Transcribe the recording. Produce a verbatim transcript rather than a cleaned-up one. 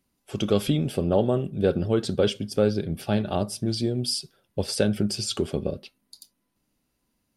Fotografien von Naumann werden heute beispielsweise im Fine Arts Museums of San Francisco verwahrt.